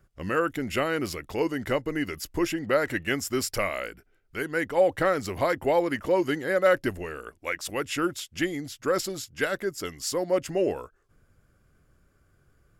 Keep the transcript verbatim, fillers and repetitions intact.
American Giant is a clothing company that's pushing back against this tide. They make all kinds of high-quality clothing and activewear, like sweatshirts, jeans, dresses, jackets, and so much more.